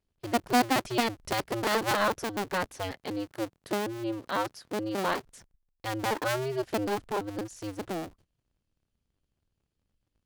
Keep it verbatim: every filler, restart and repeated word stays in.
He declared that he had taken Bava out of the gutter and he could turn him out when he liked, and that only the finger of Providence sees it all.